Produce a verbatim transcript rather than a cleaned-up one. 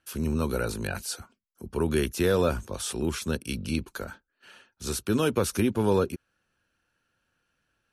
немного размяться. Упругое тело послушно и гибко. За спиной поскрипывало и